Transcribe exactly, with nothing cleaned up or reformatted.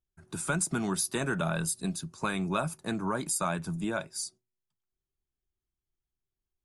Defensemen were standardized into playing left and right sides of the ice.